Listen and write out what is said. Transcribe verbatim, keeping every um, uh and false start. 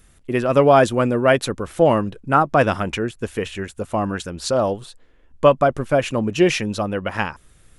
It is otherwise when the rites are performed, not by the hunters, the fishers, the farmers themselves, but by professional magicians on their behalf.